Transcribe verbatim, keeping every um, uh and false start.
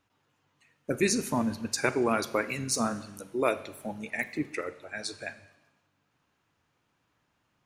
Avizafone is metabolized by enzymes in the blood to form the active drug diazepam.